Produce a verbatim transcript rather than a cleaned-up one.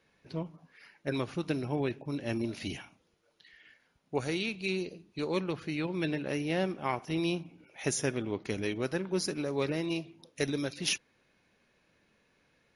المفروض ان هو يكون امين فيها، وهيجي يقول له في يوم من الايام اعطيني حساب الوكاله. يبقى ده الجزء الاولاني اللي ما فيش